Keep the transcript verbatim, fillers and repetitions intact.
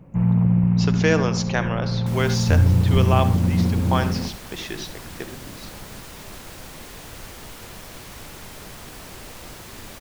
Surveillance cameras were set to allow police to find suspicious activities.